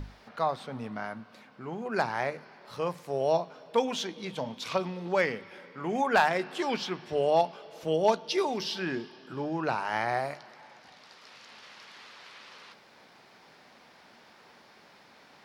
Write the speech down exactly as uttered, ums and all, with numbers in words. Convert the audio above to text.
告诉你们，如来和佛都是一种称谓，如来就是佛，佛就是如来。